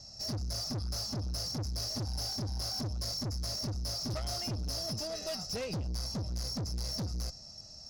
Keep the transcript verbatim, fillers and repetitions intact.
Tony Boom Boom the Day.